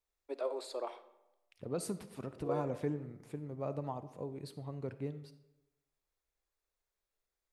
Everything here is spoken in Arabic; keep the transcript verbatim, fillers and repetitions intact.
جامد قوي الصراحه. يا بس انت اتفرجت بقى على فيلم فيلم بقى ده معروف قوي اسمه هانجر جيمز؟